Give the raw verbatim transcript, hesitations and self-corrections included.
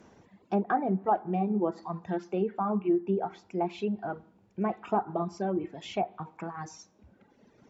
An unemployed man was on Thursday found guilty of slashing a nightclub bouncer with a shed of glass.